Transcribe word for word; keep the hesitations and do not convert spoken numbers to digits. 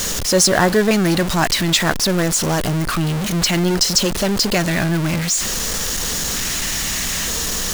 So Sir Agravain laid a plot to entrap Sir Launcelot and the Queen, intending to take them together unawares.